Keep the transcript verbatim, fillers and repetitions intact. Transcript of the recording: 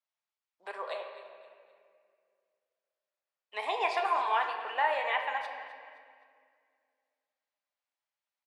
بالرقاق. ما هي شبه ام علي كلها، يعني عارفه نفس